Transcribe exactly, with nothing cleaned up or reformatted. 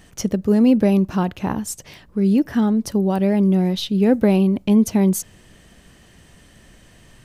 to the Bloomy Brain podcast, where you come to water and nourish your brain in turns.